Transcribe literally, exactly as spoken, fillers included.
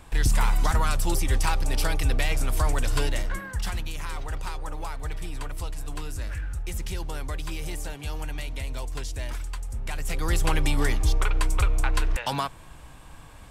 Ride around two-seater, top in the trunk, and the bags in the front where the hood at. Trying to get high, where the pot, where the why, where the peas, where the fuck is the woods at? It's a kill button, brody, he a hit something, you don't wanna make gang, go push that. Gotta take a risk, wanna be rich. On my